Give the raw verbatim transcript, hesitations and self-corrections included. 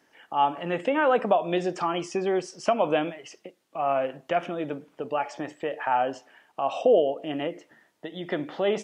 Um, and the thing I like about Mizutani scissors, some of them, uh, definitely the, the Blacksmith Fit has a hole in it that you can place